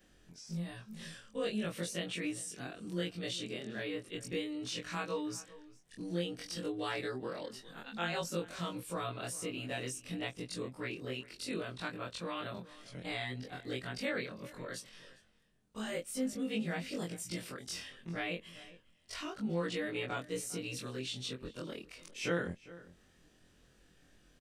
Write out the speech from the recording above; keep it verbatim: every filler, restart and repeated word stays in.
Yeah. Well, you know, for centuries, uh, Lake Michigan, right? It, it's been Chicago's link to the wider world. I also come from a city that is connected to a Great Lake, too. I'm talking about Toronto and uh, Lake Ontario, of course. But since moving here, I feel like it's different, right? Talk more, Jeremy, about this city's relationship with the lake. Sure.